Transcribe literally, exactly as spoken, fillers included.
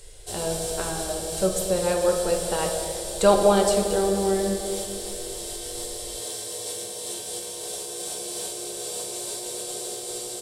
of uh, folks that I work with that don't want to toot their own horn.